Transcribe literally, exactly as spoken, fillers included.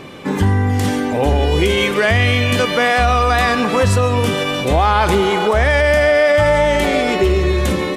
Oh, he rang the bell and whistled while he waited.